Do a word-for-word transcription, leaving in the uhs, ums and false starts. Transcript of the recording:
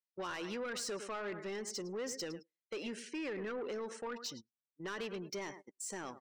Why, you are so far advanced in wisdom that you fear no ill fortune, not even death itself.